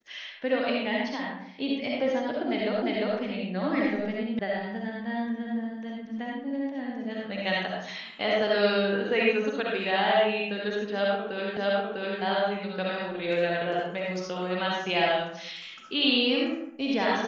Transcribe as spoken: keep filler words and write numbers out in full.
pero engancha. Y empezando con el, o- el opening, ¿no? El opening. dan, dan, dan, dan, dan, dan, dan, dan, dan, dan, Me encanta. Hasta lo se hizo súper viral y todo lo escuchaba por todos lados y nunca me aburrió, la verdad. Me gustó demasiado. Y, y ya,